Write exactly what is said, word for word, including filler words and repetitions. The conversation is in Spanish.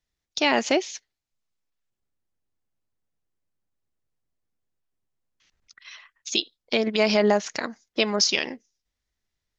¿Qué haces? Sí, el viaje a Alaska. Qué emoción.